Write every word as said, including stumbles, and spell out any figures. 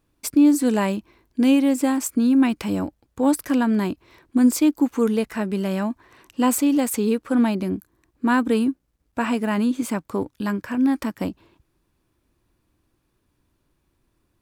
स्नि जुलाइ नैरोजा स्नि मायथाइयाव पस्ट खालामनाय मोनसे गुफुर लेखा बिलाइयाव लासै लासैयै फोरमायदों माब्रै बाहायग्रानि हिसाबखौ लांखारनो थाखाय